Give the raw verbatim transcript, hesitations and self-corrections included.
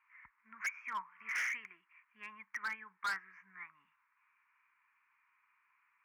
Ну все, решили, я не твою базу знаний.